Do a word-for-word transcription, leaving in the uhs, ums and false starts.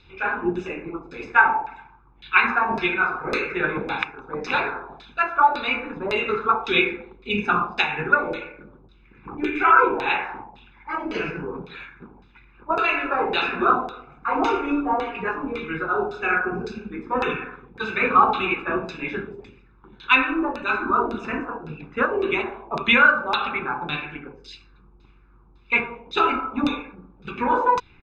Electron do the same thing with space-time. Einstein has given us a great theory of classical space-time. Let's try to make these variables fluctuate in some standard way. You try that, and it doesn't work. What do I mean by it doesn't work? I don't mean that it doesn't give results that are consistent with experiment, because it's very hard to make experiments to measure this. I mean that it doesn't work in the sense that the theory you get appears not to be mathematically consistent. Okay, so if you, the process